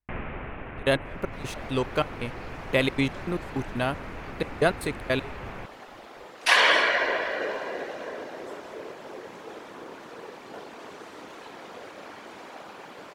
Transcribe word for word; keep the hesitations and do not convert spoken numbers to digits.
ਤਿਰਨਵੇਂ ਪ੍ਰਤੀਸ਼ਤ ਲੋਕਾਂ ਨੇ ਟੈਲੀਵਿਜ਼ਨ ਨੂੰ ਸੂਚਨਾ ਅਤੇ ਜਨ ਸਿੱਖਿਆ ਲਈ